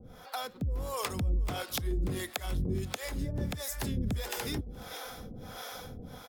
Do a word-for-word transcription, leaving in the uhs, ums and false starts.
Оторван от жизни, каждый день я весь тебе.